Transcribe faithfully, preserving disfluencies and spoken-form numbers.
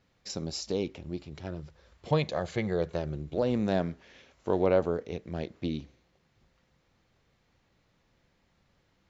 a mistake, and we can kind of point our finger at them and blame them for whatever it might be.